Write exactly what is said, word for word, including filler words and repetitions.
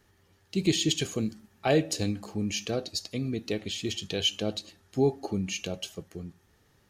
Die Geschichte von Altenkundstadt ist eng mit der Geschichte der Stadt Burgkundstadt verbunden.